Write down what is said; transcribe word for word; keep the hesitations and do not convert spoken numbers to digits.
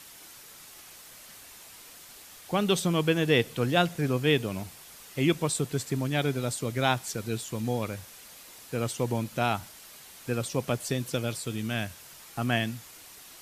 Quando sono benedetto, gli altri lo vedono e io posso testimoniare della sua grazia, del suo amore, della sua bontà, della sua pazienza verso di me. Amen.